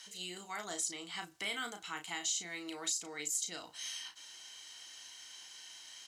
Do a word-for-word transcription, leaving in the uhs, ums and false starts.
of you who are listening have been on the podcast sharing your stories too.